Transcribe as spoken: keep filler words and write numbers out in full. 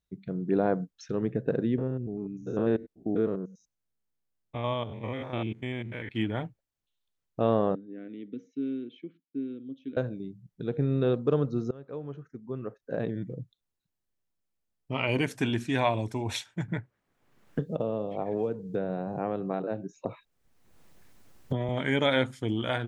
كان بيلعب سيراميكا تقريبا والزمالك وبيراميدز. اه الاثنين اكيد ها. اه يعني بس شفت ماتش الاهلي، لكن بيراميدز والزمالك اول ما شفت الجون رحت قايم بقى. عرفت اللي فيها على طول. اه عواد عمل مع الاهلي الصح. آه ايه رأيك في الاهلي